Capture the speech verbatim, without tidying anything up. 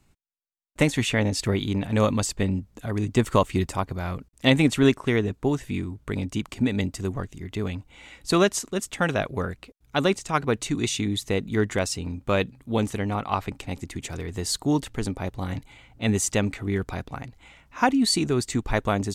Thanks for sharing that story, Eden. I know it must have been uh, really difficult for you to talk about. And I think it's really clear that both of you bring a deep commitment to the work that you're doing. So let's let's turn to that work. I'd like to talk about two issues that you're addressing, but ones that are not often connected to each other, the school-to-prison pipeline and the STEM career pipeline. How do you see those two pipelines as